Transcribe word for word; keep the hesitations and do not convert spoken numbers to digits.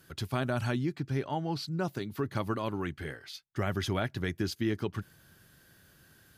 to find out how you could pay almost nothing for covered auto repairs. Drivers who activate this vehicle...